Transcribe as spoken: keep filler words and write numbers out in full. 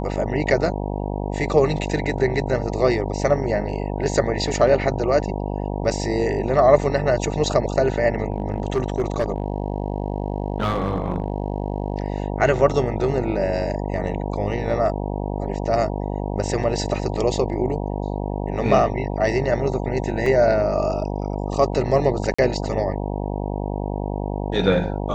في امريكا ده في قوانين كتير جدا جدا هتتغير، بس انا يعني لسه ما ريسوش عليها لحد دلوقتي، بس اللي انا اعرفه ان احنا هنشوف نسخه مختلفه يعني من من بطوله كره قدم. اه عارف برضه من ضمن ال يعني القوانين اللي انا عرفتها بس هم لسه تحت الدراسه، بيقولوا ان هم عاملين عايزين يعملوا تقنيه اللي هي خط المرمى بالذكاء الاصطناعي. ايه ده؟